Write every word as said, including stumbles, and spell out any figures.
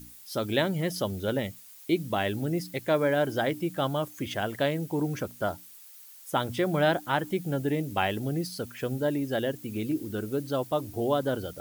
सगल्यांक हें समजलें, एक बायलमनीस एका वेळार जायतीं कामां फिशालकायेन करूंक शकता. सांगचें म्हळ्यार आर्थीक नदरेन बायलमनीस सक्षम जाली जाल्यार तिगेली उदरगत जावपाक भोव आदार जाता.